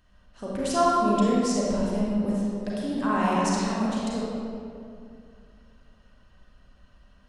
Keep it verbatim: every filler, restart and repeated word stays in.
Help yourself, Major, said Puffin, with a keen eye as to how much he took.